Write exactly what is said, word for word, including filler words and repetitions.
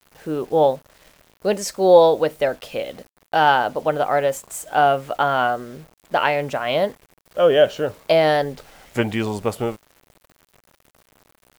who, well, went to school with their kid, uh, but one of the artists of um, The Iron Giant. Oh, yeah, sure. And Vin Diesel's best movie.